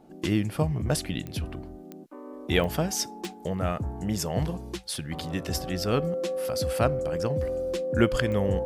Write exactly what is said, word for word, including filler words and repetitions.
et une forme masculine surtout. Et en face, on a Misandre, celui qui déteste les hommes, face aux femmes par exemple. Le prénom